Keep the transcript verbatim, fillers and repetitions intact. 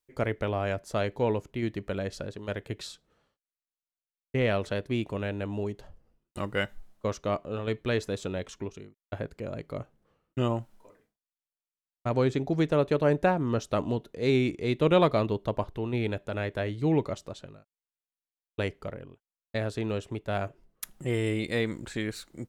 karipelaajat sai Call of Duty-peleissä esimerkiksi D L C:t viikon ennen muita. Okei. Okay. Koska ne oli PlayStation-eksklusiivista hetken aikaa. Joo. Mä voisin kuvitella jotain tämmöistä, mutta ei, ei todellakaan tule tapahtuu niin, että näitä ei julkaista enää leikkarille. Eihän siinä olisi mitään... Ei, ei siis